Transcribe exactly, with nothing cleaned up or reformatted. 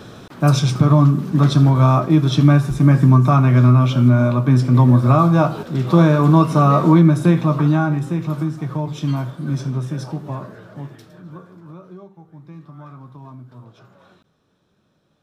Jaz še Šperon, da ćemo ga idući mjesec imati Montanega na našem Labinskom domu zdravlja. I to je unoca u ime svih Labinjani, svih labinskih općina, mislim da svi skupa jako kontentno moramo to vam i poručiti.